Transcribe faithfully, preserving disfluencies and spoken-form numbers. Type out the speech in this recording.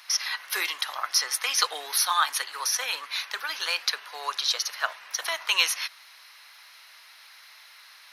Food intolerances, these are all signs that you're seeing that really led to poor digestive health. So the first thing is